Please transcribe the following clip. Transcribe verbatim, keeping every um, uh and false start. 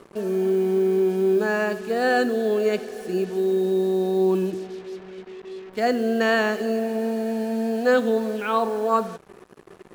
ما كانوا يكسبون كلا إنهم عن ربهم